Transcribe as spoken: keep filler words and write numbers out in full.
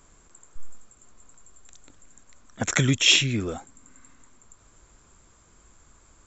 отключила